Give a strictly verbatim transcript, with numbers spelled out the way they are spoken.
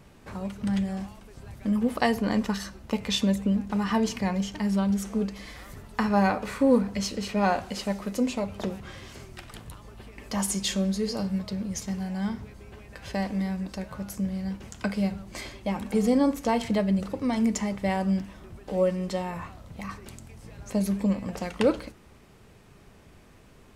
Auch meine, meine Hufeisen einfach weggeschmissen, aber habe ich gar nicht, also alles gut. Aber puh, ich, ich, war, ich war kurz im Schock, du. Das sieht schon süß aus mit dem Isländer, ne? Gefällt mir mit der kurzen Mähne. Okay, ja, wir sehen uns gleich wieder, wenn die Gruppen eingeteilt werden und äh, ja, versuchen unser Glück.